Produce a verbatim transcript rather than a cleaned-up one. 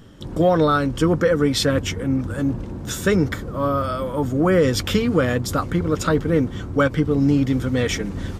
Go online, do a bit of research, and, and think uh, of ways, keywords that people are typing in where people need information.